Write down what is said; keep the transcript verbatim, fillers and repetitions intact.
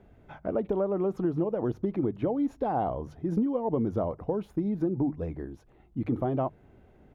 I'd like to let our listeners know that we're speaking with Joey Styles. His new album is out, Horse Thieves and Bootleggers. You can find out